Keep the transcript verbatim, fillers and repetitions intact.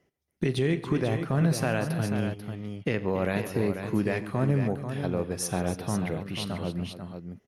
به جای کودکان سرطانی، عبارت کودکان مبتلا به سرطان را پیشنهاد می‌کنم.